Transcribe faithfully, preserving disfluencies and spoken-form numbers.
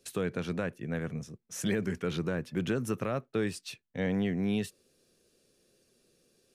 стоит ожидать и, наверное, следует ожидать. Бюджет затрат, то есть не, не